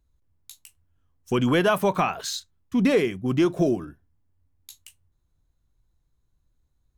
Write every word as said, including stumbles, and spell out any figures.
For the weather forecast, today go dey cold.